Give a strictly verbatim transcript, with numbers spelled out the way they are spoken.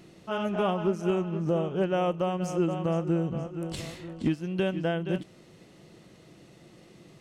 kapısında öyle adam sızladı. Yüzünden derdi